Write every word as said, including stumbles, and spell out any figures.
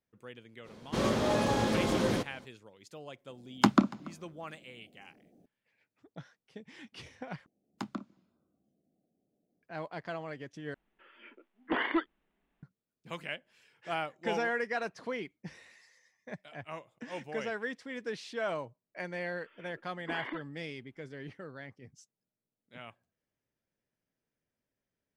Breda then go to Monster, but he's still gonna have his role. He's still like the lead. He's the one A guy. can, can I, I, I kind of want to get to your. Okay. Because uh, well, I already got a tweet. uh, oh, oh boy. Because I retweeted the show, and they're they're coming after me because they're your rankings. Yeah.